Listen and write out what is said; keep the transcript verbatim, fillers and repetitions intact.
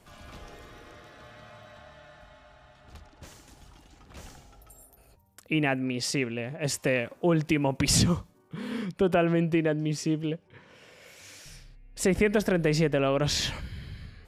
Inadmisible este último piso. Totalmente inadmisible. seiscientos treinta y siete logros.